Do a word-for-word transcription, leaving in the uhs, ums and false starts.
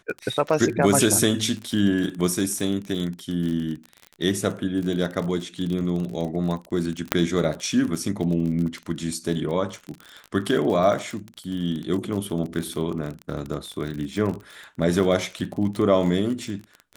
É só pra ficar mais Você fácil. sente que, vocês sentem que esse apelido ele acabou adquirindo um- alguma coisa de pejorativo, assim como um tipo de estereótipo? Porque eu acho que, eu que não sou uma pessoa, né, da, da sua religião, mas eu acho que culturalmente